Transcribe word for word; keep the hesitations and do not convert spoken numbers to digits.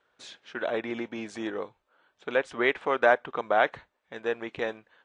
should ideally be zero. So let's wait for that to come back, and then we can